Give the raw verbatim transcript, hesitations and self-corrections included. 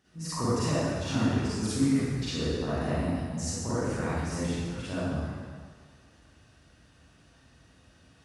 This quartet of charges was recapitulated by Diana and supported for accusation for settlement.